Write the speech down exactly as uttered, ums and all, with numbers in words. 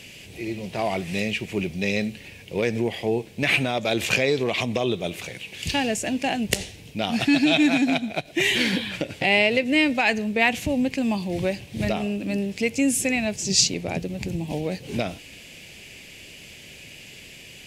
قولوا تعالوا على لبنان، شوفوا لبنان وين روحوا، نحن بألف خير ورح نضل بألف خير. خلص أنت أنت. نعم. لبنان بعدهم بيعرفوه مثل ما هو، من نعم. من ثلاثين سنة نفس الشيء بعده مثل ما هو. نعم.